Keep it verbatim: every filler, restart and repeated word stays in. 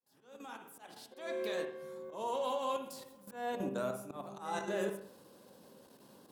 Trümmern, zerstückeln. Und wenn das noch alles